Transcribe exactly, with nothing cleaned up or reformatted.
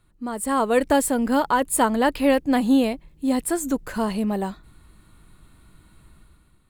माझा आवडता संघ आज चांगला खेळत नाहीये याचंच दुःख आहे मला.